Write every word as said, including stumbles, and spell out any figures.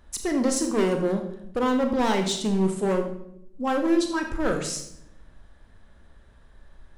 It's been disagreeable, but I'm obliged to you for... Why, where's my purse?